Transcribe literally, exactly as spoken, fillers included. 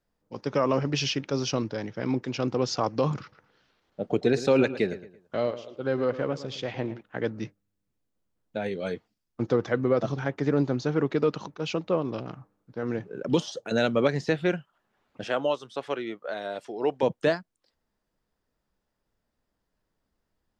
واتكل على الله، ما بحبش اشيل كذا شنطه يعني، فاهم؟ ممكن شنطه بس على الظهر. أنا كنت لسه اقول لك كده. اه الشنطه اللي بيبقى فيها بس الشاحن الحاجات دي. ايوه ايوه. انت بتحب بقى تاخد حاجات كتير وانت مسافر وكده وتاخد كذا شنطه، ولا بتعمل ايه؟ بص انا لما باجي اسافر، عشان معظم سفري بيبقى في اوروبا بتاع